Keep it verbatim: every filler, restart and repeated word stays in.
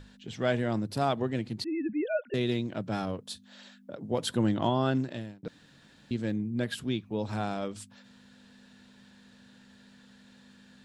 just right here on the top. We're going to continue to be updating about uh, what's going on, and even next week we'll have